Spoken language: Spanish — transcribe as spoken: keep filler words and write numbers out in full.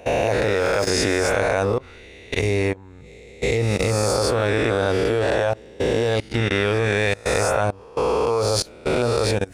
realizado eh, en, en esta zona de Antioquia y aquí están todas las plantaciones